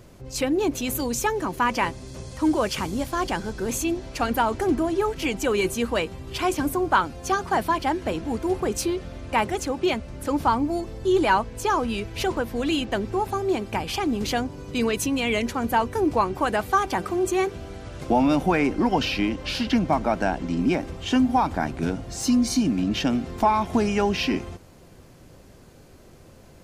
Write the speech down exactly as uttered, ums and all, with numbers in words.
全面提速香港发展，通过产业发展和革新，创造更多优质就业机会，拆墙松绑，加快发展北部都会区。改革求变，从房屋、医疗、教育、社会福利等多方面改善民生，并为青年人创造更广阔的发展空间。我们会落实施政报告的理念，深化改革，心系民生，发挥优势。